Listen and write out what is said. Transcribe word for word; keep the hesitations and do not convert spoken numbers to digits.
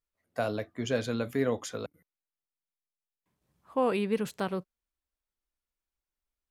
tälle kyseiselle virukselle. H I-virus